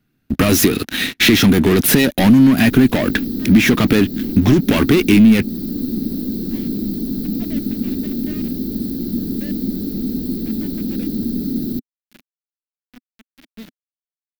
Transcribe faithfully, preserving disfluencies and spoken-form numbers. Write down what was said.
Brazil, সেই সঙ্গে গড়েছে অনন্য এক রেকর্ড। বিশ্বকাপের গ্রুপ পর্বে এ নিয়ে